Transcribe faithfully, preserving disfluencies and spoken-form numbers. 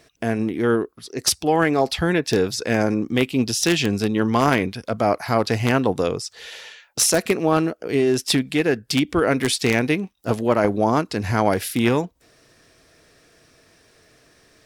and you're exploring alternatives and making decisions in your mind about how to handle those. The second one is to get a deeper understanding of what I want and how I feel.